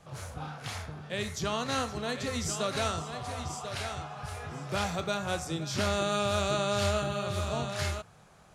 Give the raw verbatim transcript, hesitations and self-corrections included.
ای جانم اونایی که ایستادم به به از این شب